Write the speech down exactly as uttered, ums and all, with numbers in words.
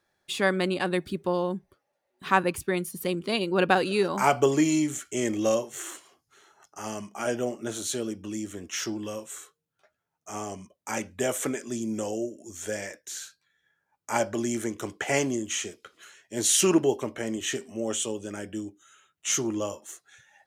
sure many other people have experienced the same thing. What about you? I believe in love. Um, I don't necessarily believe in true love. Um, I definitely know that I believe in companionship and suitable companionship more so than I do true love.